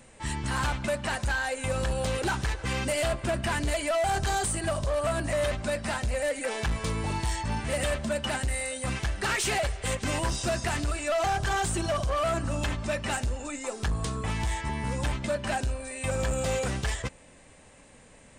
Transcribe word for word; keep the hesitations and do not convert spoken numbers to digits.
Tapekatayola nepekaneyo dosilo nepekaneyo nepekaneyo kashe nupekanuyo dosilo nupekanuyo nupekanuyo